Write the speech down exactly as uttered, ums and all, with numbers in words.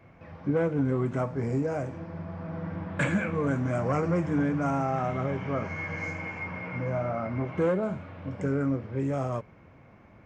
Tirare le utape hei mea walmeti nei na na hei mea notera, notera no hei